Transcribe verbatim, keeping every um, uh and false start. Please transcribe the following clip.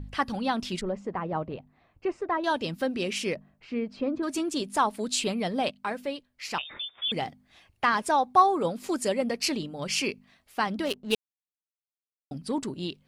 他同样提出了四大要点。这四大要点分别是使全球经济造福全人类，而非少数人；打造包容、负责任的治理模式；反对种族主义；